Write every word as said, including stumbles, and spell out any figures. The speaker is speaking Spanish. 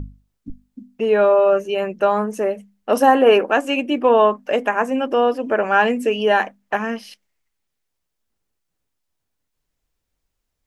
Dios, y entonces, o sea, le digo así, tipo, estás haciendo todo súper mal enseguida. Ay,